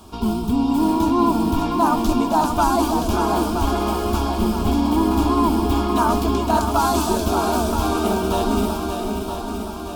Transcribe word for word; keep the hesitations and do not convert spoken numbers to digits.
Mm-hmm. Now give me that fire. Mm-hmm. Now give me that fire. And let me